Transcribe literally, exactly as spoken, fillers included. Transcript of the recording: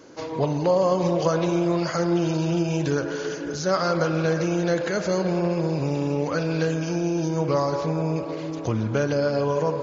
والله غني حميد زعم الذين كفروا أن لن يبعثوا قل بلى ورب